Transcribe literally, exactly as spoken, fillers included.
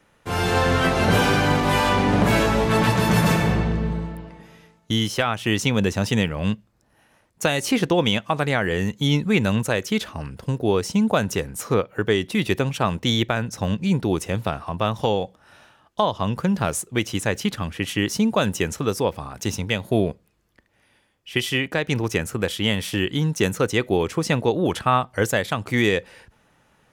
以下是新闻的详细内容。在七十多名澳大利亚人因未能在机场通过新冠检测而被拒绝登上第一班从印度遣返航班后，澳航 Qantas 为其在机场实施新冠检测的做法进行辩护。实施该病毒检测的实验室因检测结果出现过误差，而在上个月